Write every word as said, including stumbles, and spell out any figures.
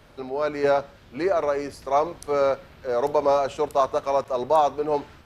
الموالية للرئيس ترامب. ربما الشرطة اعتقلت البعض منهم